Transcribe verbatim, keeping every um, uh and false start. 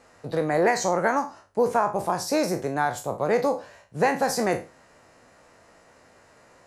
Το τριμελές όργανο που θα αποφασίζει την άρση του απορρίτου δεν θα συμμετέχει